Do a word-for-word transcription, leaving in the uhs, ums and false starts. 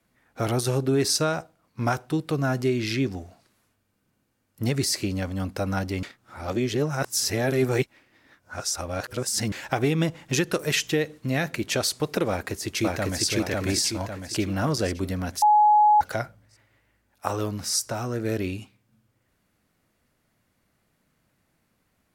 rozhoduje sa mať túto nádej živú. Nevyschýňa v ňom tá nádej. A vyžila ciarivoj a savách proseň. A vieme, že to ešte nejaký čas potrvá, keď si čítame Sväté písmo, kým naozaj bude mať s***ka, ale on stále verí,